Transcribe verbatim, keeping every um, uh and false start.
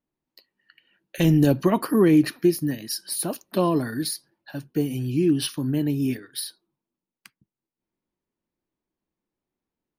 In the brokerage business, soft dollars have been in use for many years.